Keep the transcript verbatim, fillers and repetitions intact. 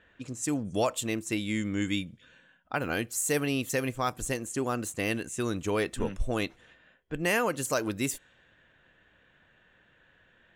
you can still watch an M C U movie, I don't know, seventy, seventy-five percent and still understand it, still enjoy it to mm. a point. But now it's just like with this,